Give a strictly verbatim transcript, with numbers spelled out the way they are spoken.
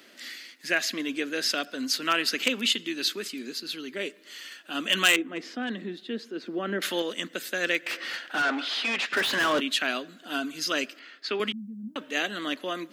He's asked me to give this up, and so Nadia's like, hey, we should do this with you. This is really great. Um, and my, my son, who's just this wonderful, empathetic, um, huge personality child, um, he's like, so what are you giving up, Dad? And I'm like, well, I'm